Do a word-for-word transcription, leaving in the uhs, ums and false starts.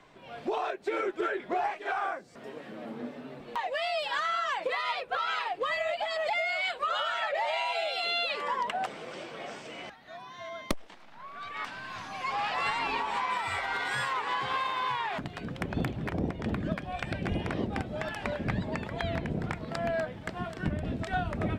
One, two, three, Rangers! We are K-pop! What are we gonna do for me?